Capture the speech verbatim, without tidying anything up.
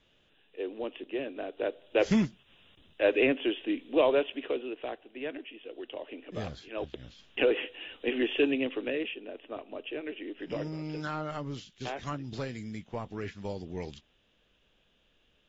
And once again, that that that, hmm. that answers the well. That's because of the fact of the energies that we're talking about. Yes, you know, yes. you know, if you're sending information, that's not much energy. If you're talking mm, about, no, I was just contemplating the cooperation of all the world's